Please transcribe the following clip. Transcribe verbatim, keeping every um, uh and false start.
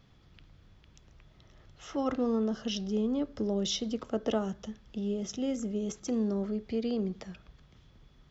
формула нахождения площади квадрата если известен новый периметр